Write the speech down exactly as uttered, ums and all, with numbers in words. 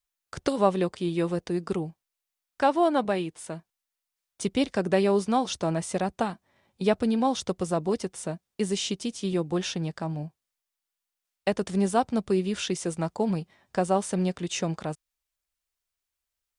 Кто вовлек ее в эту игру? Кого она боится? Теперь, когда я узнал, что она сирота, я понимал, что позаботиться и защитить ее больше некому. Этот внезапно появившийся знакомый казался мне ключом к развитию.